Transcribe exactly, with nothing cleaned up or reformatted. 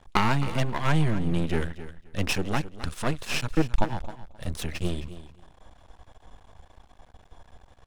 I am Iron Kneader, and should like to fight Shepherd Paul, answered he.